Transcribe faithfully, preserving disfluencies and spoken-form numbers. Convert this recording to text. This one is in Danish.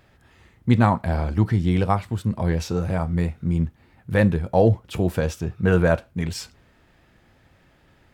Mit navn er Luca Jele Rasmussen, og jeg sidder her med min vante og trofaste medvært Niels.